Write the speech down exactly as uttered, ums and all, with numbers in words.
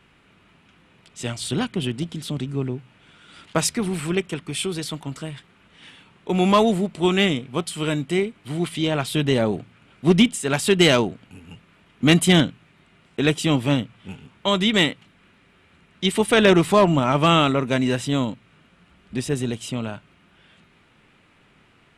C'est en cela que je dis qu'ils sont rigolos. Parce que vous voulez quelque chose et son contraire. Au moment où vous prenez votre souveraineté, vous vous fiez à la C E D E A O. Vous dites c'est la C E D E A O. Mm-hmm. Maintien, élection vingt. Mm-hmm. On dit mais il faut faire les réformes avant l'organisation de ces élections-là.